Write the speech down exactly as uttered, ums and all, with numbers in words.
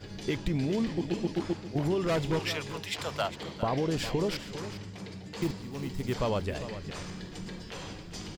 একটি মূল মুঘল রাজবংশের প্রতিষ্ঠাতা বাবরের ষোড়শ জীবনী থেকে পাওয়া যায়।